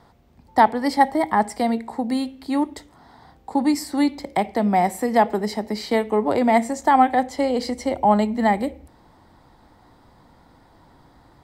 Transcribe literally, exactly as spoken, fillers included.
তো আপনাদের সাথে আজকে আমি খুবই কিউট খুবই সুইট একটা মেসেজ আপনাদের সাথে শেয়ার করব। এই মেসেজটা আমার কাছে এসেছে অনেক দিন আগে।